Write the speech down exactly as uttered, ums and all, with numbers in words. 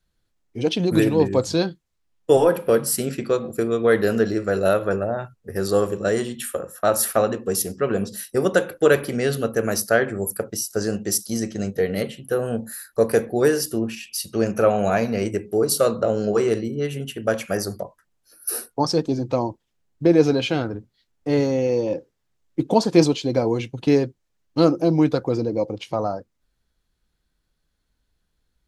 Eu já te ligo de novo, pode Beleza. ser? Pode, pode sim, fico, fico aguardando ali, vai lá, vai lá, resolve lá e a gente fa faz, se fala depois, sem problemas. Eu vou estar por aqui mesmo até mais tarde, vou ficar pes- fazendo pesquisa aqui na internet, então qualquer coisa, se tu, se tu entrar online aí depois, só dá um oi ali e a gente bate mais um papo. Com certeza, então. Beleza, Alexandre. É, E com certeza eu vou te ligar hoje, porque, mano, é muita coisa legal pra te falar.